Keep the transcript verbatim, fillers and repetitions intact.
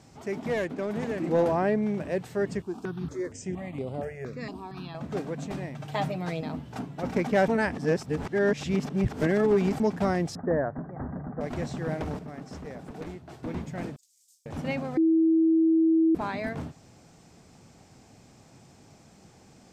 Take care. Don't hit anyone. Well, I'm Ed Furtick with W G X C Radio. How are you? Good. How are you? Good. What's your name? Kathy Marino. Okay, Kathy. This there she's animal kind staff. Yeah. So I guess you're animal kind staff. What are you What are you trying to do? Today we're fire.